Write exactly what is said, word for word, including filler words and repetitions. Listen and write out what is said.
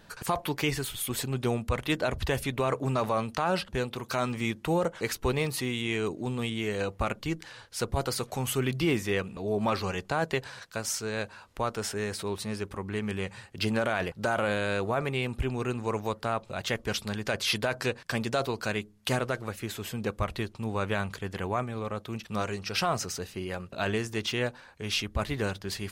Faptul că este susținut de un partid ar putea fi doar un avantaj pentru ca în viitor exponenții unui partid să poată să consolideze o majoritate ca să poată să soluționeze problemele generale. Dar oamenii în primul rând vor vota acea personalitate și dacă candidatul care chiar dacă va fi susținut de partid nu va avea încredere oamenilor, atunci nu are nicio șansă să fie ales. De ce? Și partidele ar trebui să fie